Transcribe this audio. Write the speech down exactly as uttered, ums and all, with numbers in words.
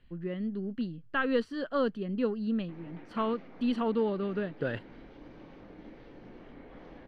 元卢比，大约是 二点六一美元，超低超多的，对不对？对。